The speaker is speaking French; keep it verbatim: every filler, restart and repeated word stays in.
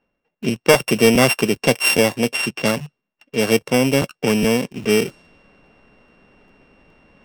Ils portent des masques de catcheurs mexicains et répondent au nom de